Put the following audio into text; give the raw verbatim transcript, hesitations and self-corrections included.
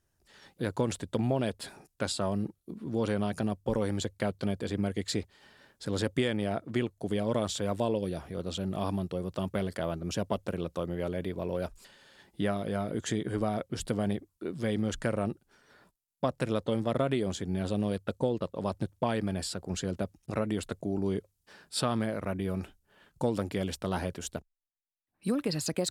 Ja konstit on monet. Tässä on vuosien aikana poroihmiset käyttäneet esimerkiksi sellaisia pieniä vilkkuvia oransseja valoja, joita sen ahman toivotaan pelkäävän, tämmöisiä patterilla toimivia ledivaloja. Ja, ja yksi hyvä ystäväni vei myös kerran patterilla toimivan radion sinne ja sanoi, että koltat ovat nyt paimenessa, kun sieltä radiosta kuului Saame-radion koltankielistä lähetystä. Julkisessa keskustelussa